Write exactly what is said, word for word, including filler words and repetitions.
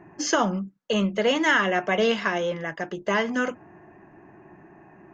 Song entrena a la pareja en la capital norcoreana.